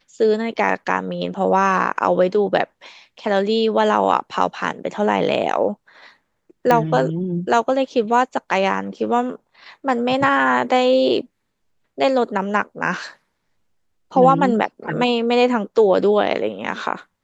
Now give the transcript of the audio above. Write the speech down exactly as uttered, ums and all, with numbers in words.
ซื้อนาฬิกาการ์มีนเพราะว่าเอาไว้ดูแบบแคลอรี่ว่าเราอ่ะเผาผ่านไปเท่าไหร่แล้วเราอืก็เรามก็เลยคิดว่าจักรยานคิดว่ามันไม่น่าได้ได้ลดน้ำหนักนะเพอืมราะว่ามันแบบค่ะไม่ไม่ได้ทั้งตัวด้วยอะไรอย่างเงี้ยค่ะ